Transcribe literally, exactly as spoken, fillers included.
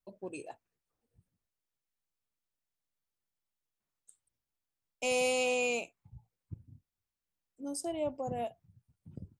oscuridad. Eh, no sería para